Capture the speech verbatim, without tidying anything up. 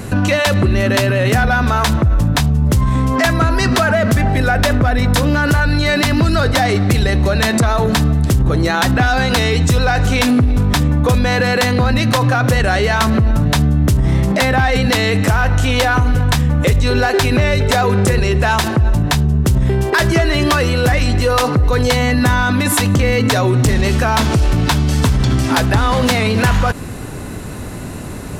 ke bunere yalama e mami pare pipi la de pari tunga nanye ni muno jai bile konetau konya dawe nge julakin komerere ngoni kokabera ya era ine kakia ejulakin eja uteneda ajeni ngoi laijo konye na misike eja uteneka adaunge inapa